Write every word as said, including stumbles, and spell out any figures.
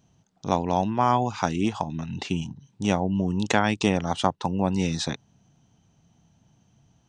流浪貓喺何文田有滿街嘅垃圾桶搵野食